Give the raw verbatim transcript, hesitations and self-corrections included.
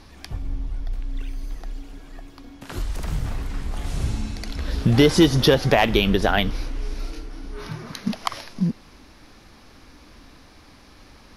This is just bad game design.